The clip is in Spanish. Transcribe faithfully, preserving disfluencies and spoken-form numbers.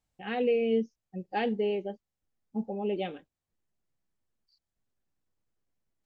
concejales, alcaldes, o como le llaman.